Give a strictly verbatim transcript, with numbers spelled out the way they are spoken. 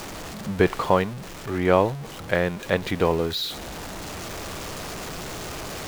Bitcoin, Rial, and N T dollars.